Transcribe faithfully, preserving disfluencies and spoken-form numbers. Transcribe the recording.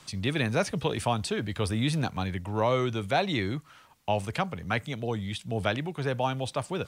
dividends, that's completely fine too, because they're using that money to grow the value of the company, making it more used, more valuable because they're buying more stuff with it.